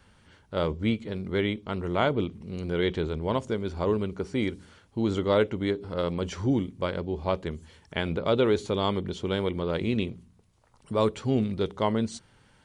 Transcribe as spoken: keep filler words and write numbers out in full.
uh, weak and very unreliable narrators. And one of them is Harun bin Kathir, who is regarded to be uh, majhul by Abu Hatim. And the other is Salam ibn Sulaym al-Madaini, about whom the comments